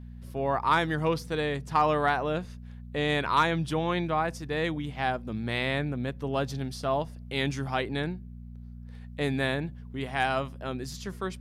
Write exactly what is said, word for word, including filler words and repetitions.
For I am your host today, Tyler Ratliff, and I am joined by today, we have the man, the myth, the legend himself, Andrew Heitinen. And then we have, um, is this your first